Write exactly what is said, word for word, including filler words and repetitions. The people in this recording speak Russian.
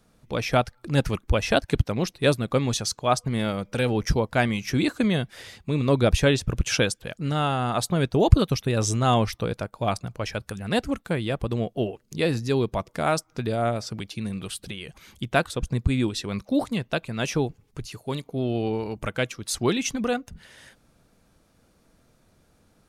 площадк, нетворк-площадкой, потому что я знакомился с классными тревел-чуваками и чувихами, мы много общались про путешествия. На основе этого опыта, то, что я знал, что это классная площадка для нетворка, я подумал, о, я сделаю подкаст для событийной индустрии. И так, собственно, и появилась ивент-кухня, так я начал потихоньку прокачивать свой личный бренд.